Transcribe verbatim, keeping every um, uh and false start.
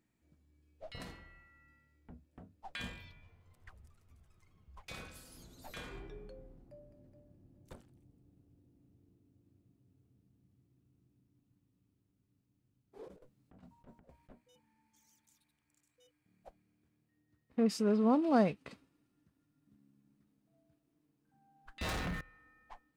Okay, so there's one like